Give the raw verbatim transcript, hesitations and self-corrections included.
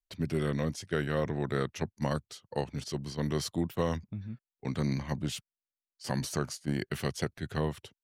Mitte der neunziger Jahre, wo der Jobmarkt auch nicht so besonders gut war. Mhm. Und dann habe ich samstags die F A Z gekauft